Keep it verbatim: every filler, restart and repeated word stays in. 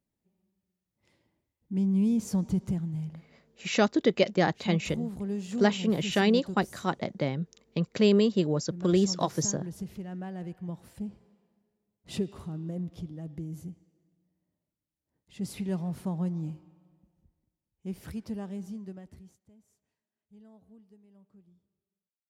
Mes nuits sont éternelles. He shouted to get their attention, flashing a shiny white card at them and claiming he was a police officer. Je crois même qu'il l'a baisé. Je suis leur enfant renié. Effrite la résine de ma tristesse et l'enroule de mélancolie.